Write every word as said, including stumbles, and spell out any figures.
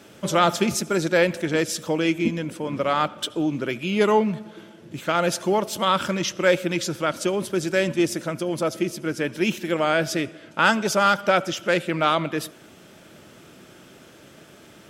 Ratsvizepräsident, geschätzte Kolleginnen von Rat und Regierung, ich kann es kurz machen. Ich spreche nicht als Fraktionspräsident, wie es der Kantonsratsvizepräsident richtigerweise angesagt hat. Ich spreche im Namen des